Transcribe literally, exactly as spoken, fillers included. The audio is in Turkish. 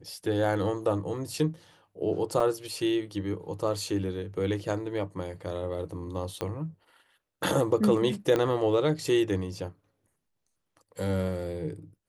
İşte, yani, ondan. Onun için o o tarz bir şeyi gibi, o tarz şeyleri, böyle, kendim yapmaya karar verdim bundan sonra. Hı Bakalım, hı. ilk denemem olarak şeyi deneyeceğim. Eee